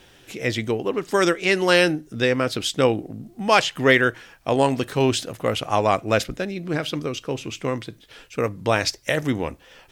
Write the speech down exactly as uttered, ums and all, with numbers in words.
As you go a little bit further inland, the amounts of snow much greater. Along the coast, of course, a lot less. But then you have some of those coastal storms that sort of blast everyone.